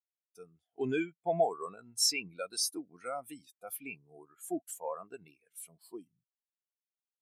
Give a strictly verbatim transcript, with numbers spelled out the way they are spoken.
natten och nu på morgonen singlade stora vita flingor fortfarande ner från skyn.